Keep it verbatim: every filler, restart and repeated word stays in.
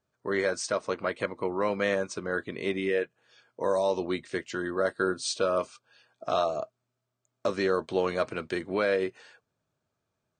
where you had stuff like My Chemical Romance, American Idiot, or all the Weak Victory Records stuff uh, of the era blowing up in a big way.